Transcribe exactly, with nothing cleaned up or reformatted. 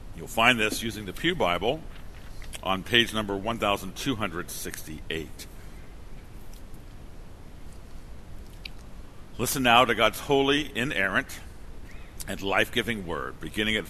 You'll find this using the Pew Bible on page number one thousand two hundred sixty-eight. Listen now to God's holy, inerrant, and life-giving word, beginning at